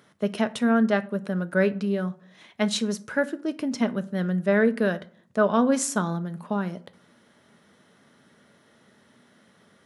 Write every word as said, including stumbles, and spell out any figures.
They kept her on deck with them a great deal, and she was perfectly content with them and very good, though always solemn and quiet.